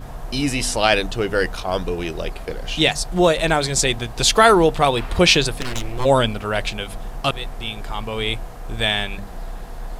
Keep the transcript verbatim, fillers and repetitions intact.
easy slide into a very combo-y like finish. Yes, well, and I was going to say that the scry rule probably pushes Affinity more in the direction of, of it being combo-y than